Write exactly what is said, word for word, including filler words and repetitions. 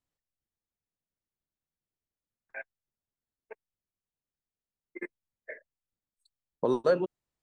والله